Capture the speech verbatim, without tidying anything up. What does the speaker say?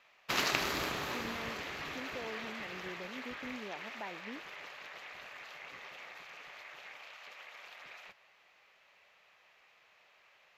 Hôm nay, chúng tôi hân hạnh gửi đến quý khán giả bài viết